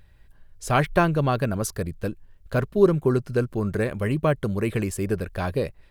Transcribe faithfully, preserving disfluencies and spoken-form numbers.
சாஷ்டாங்கமாக நமஸ்கரித்தல், கற்பூரம் கொளுத்துதல் போன்ற வழிபாட்டு முறைகளை செய்ததற்காக